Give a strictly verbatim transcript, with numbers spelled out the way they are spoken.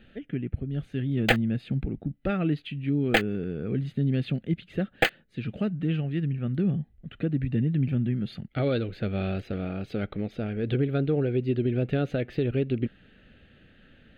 que les premières séries d'animation, pour le coup, par les studios euh, Walt Disney Animation et Pixar, c'est, je crois, dès janvier deux mille vingt-deux. Hein. En tout cas, début d'année deux mille vingt-deux, il me semble. Ah ouais, donc ça va, ça va, ça va commencer à arriver. deux mille vingt-deux, on l'avait dit, deux mille vingt et un, ça a accéléré. deux mille...